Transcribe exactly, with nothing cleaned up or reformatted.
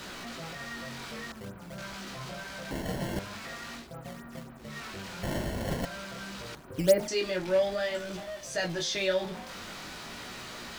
Let's see me rolling, said the shield.